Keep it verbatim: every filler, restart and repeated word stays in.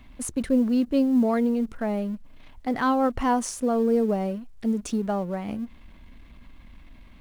between weeping, mourning, and praying, an hour passed slowly away, and the tea-bell rang.